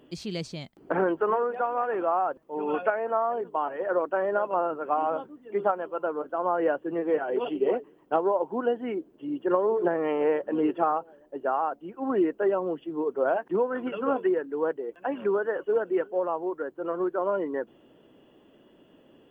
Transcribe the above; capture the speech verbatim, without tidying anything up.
ရှိလဲရှင်ကျွန်တော်တို့ကျောင်းသားတွေကဟိုတိုင်းသားတွေပါတယ်အဲ့တော့တိုင်းသားဘာသာစကားကိစ္စနဲ့ပတ်သက်ပြီးတော့ကျောင်းသားတွေကဆွေးနွေးခဲ့ရရှိတယ်နောက်ပြီးတော့အခုလက်ရှိဒီကျွန်တော်တို့နိုင်ငံရဲ့အနေအထားအရာဒီဥပဒေတက်ရောက်မှုရှိဖို့အတွက်ဒီမိုကရေစီအစိုးရတည်းရဲ့လိုအပ်တယ်အဲ့လိုအပ်တဲ့အစိုးရတည်းရဲ့ပေါ်လာဖို့အတွက်ကျွန်တော်တို့ကျောင်းသားတွေနဲ့